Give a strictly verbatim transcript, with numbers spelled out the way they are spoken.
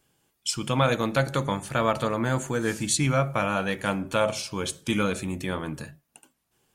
Su toma de contacto con Fra Bartolomeo fue decisiva para decantar su estilo definitivamente.